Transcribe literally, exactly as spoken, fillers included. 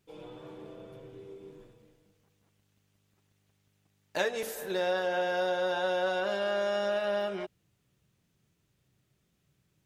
ألف لام